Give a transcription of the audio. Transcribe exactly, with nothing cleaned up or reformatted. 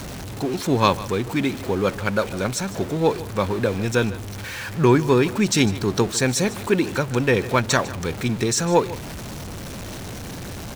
cũng phù hợp với quy định của Luật hoạt động giám sát của Quốc hội và Hội đồng Nhân dân. Đối với quy trình thủ tục xem xét quyết định các vấn đề quan trọng về kinh tế xã hội,